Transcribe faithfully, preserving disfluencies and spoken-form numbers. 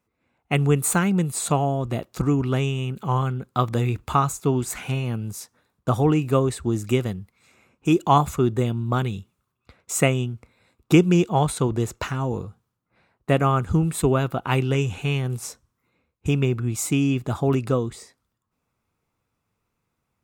And when Simon saw that through laying on of the apostles' hands the Holy Ghost was given, he offered them money, saying, Give me also this power, that on whomsoever I lay hands, he may receive the Holy Ghost.